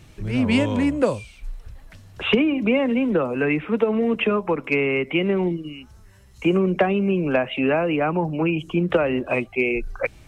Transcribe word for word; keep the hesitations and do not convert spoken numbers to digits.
Y bien lindo. Sí, bien lindo. Lo disfruto mucho porque tiene un tiene un timing la ciudad, digamos, muy distinto al, al que